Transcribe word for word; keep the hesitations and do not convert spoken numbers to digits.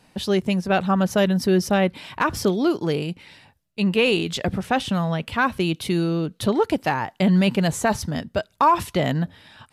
especially things about homicide and suicide, absolutely engage a professional like Kathy to to look at that and make an assessment. But often